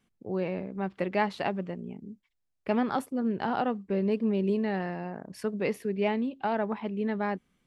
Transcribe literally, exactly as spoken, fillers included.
وما بترجعش ابدا يعني. كمان اصلا اقرب نجم لينا ثقب اسود، يعني اقرب واحد لينا بعد